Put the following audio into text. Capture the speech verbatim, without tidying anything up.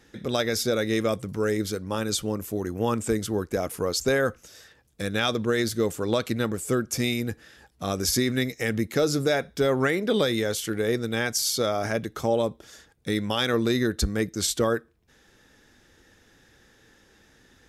But like I said, I gave out the Braves at minus one forty-one. Things worked out for us there. And now the Braves go for lucky number thirteen uh, this evening. And because of that uh, rain delay yesterday, the Nats uh, had to call up a minor leaguer to make the start.